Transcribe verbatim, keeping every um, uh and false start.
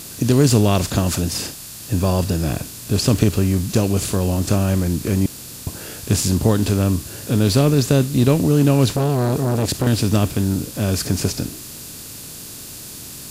there is a lot of confidence involved in that. There's some people you've dealt with for a long time, and, and you, this is important to them. And there's others that you don't really know as well, or, or the experience has not been as consistent.